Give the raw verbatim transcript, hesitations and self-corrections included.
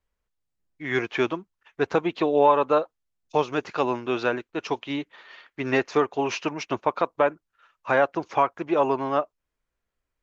yürütüyordum. Ve tabii ki o arada kozmetik alanında özellikle çok iyi bir network oluşturmuştum. Fakat ben hayatın farklı bir alanına